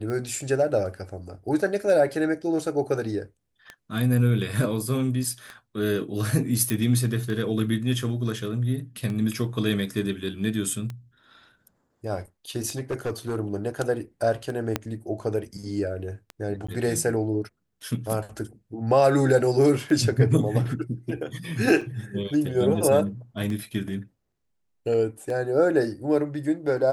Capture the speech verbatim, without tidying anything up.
Böyle düşünceler de var kafamda. O yüzden ne kadar erken emekli olursak o kadar iyi. Aynen öyle. O zaman biz e, ula- istediğimiz hedeflere olabildiğince çabuk ulaşalım ki kendimizi çok kolay emekli edebilelim. Ne diyorsun? Ya kesinlikle katılıyorum buna. Ne kadar erken emeklilik o kadar iyi yani. Yani bu Evet. bireysel olur. Artık malulen olur. Şaka diyeyim Allah korusun. Evet, ben Bilmiyorum de ama seninle aynı fikirdeyim. evet yani öyle. Umarım bir gün böyle